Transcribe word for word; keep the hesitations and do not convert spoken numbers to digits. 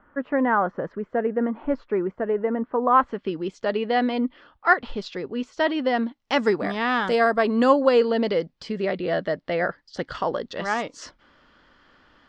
literature analysis. We study them in history. We study them in philosophy. We study them in art history. We study them everywhere. Yeah. They are by no way limited to the idea that they are psychologists. Right.